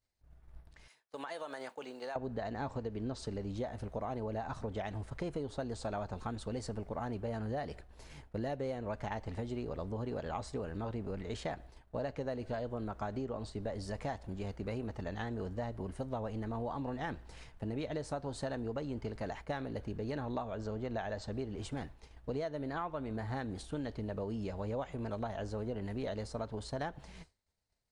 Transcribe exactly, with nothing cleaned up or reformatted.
ثم أيضا من يقول إني لا بد أن آخذ بالنص الذي جاء في القرآن ولا أخرج عنه، فكيف يصلي الصلوات الخمس وليس في القرآن بيان ذلك؟ ولا بيان ركعات الفجر ولا الظهر ولا العصر ولا المغرب ولا العشاء، ولا كذلك أيضا مقادير أنصباء الزكاة من جهة بهيمة الأنعام والذهب والفضة، وإنما هو أمر عام. فالنبي عليه الصلاة والسلام يبين تلك الأحكام التي بينها الله عز وجل على سبيل الإشمال. ولهذا من أعظم مهام السنة النبوية وهي وحي من الله عز وجل النبي عليه الصلاة والسلام